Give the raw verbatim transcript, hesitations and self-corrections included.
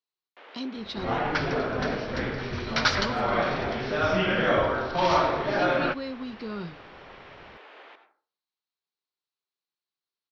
and each other. And so forth. Everywhere we go.